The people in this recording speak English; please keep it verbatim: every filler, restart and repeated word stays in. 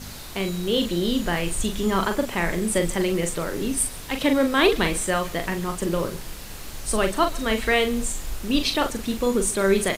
And maybe by seeking out other parents and telling their stories, I can remind myself that I'm not alone. So I talked to my friends, reached out to people whose stories I